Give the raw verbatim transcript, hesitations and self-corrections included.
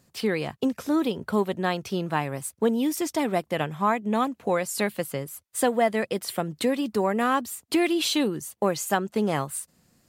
bacteria, including COVID nineteen virus, when use is directed on hard, non-porous surfaces. So whether it's from dirty doorknobs, dirty shoes, or something else,